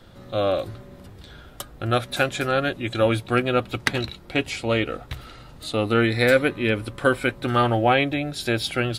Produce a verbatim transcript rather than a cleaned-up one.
uh, enough tension on it, you can always bring it up to pitch later. So there you have it. You have the perfect amount of windings. That string's